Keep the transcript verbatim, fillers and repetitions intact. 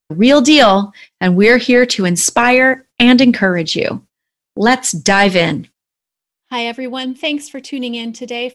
real deal, and we're here to inspire and encourage you. Let's dive in. Hi, everyone. Thanks for tuning in today